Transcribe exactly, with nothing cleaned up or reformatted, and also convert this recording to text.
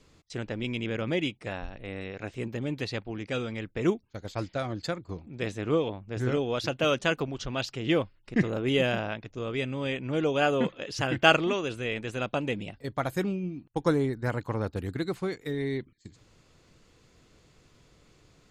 sino también en Iberoamérica. Eh, recientemente se ha publicado en el Perú. O sea, que ha saltado el charco. Desde luego, desde sí. luego. Ha saltado el charco mucho más que yo, que todavía, que todavía no, he, no he logrado saltarlo desde, desde la pandemia. Eh, para hacer un poco de, de recordatorio, creo que fue... Eh,